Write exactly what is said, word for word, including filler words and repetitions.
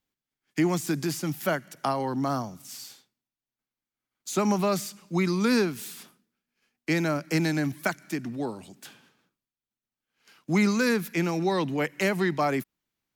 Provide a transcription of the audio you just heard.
He wants to disinfect our mouths. Some of us, we live in, a, in an infected world. We live in a world where everybody